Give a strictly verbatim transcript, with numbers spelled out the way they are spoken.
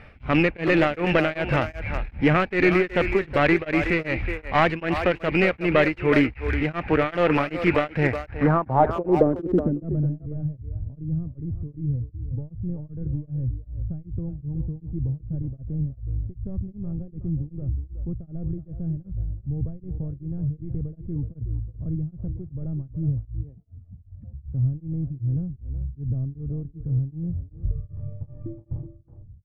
हमने पहले लारोम बनाया था, यहाँ तेरे लिए सब कुछ बारी बारी से है। आज मंच पर सबने अपनी बारी छोड़ी। यहाँ पुराण और मानी की बात है। यहाँ भाजपा ने बातों से चंदा बनाया गया है और यहाँ बड़ी स्टोरी है। बॉस ने ऑर्डर दिया है। साइन टोंग ढोंग टोंग की बहुत सारी बातें हैं। टिकटॉक नहीं मांगा लेकिन दूंगा। वो ताला बड़ी जैसा है ना, मोबाइल फॉर्गिना हेरी टेबड़ा के ऊपर और यहाँ सब कुछ बड़ा माटी है। कहानी नहीं थी है ना, ये दामियोडोर की कहानी है।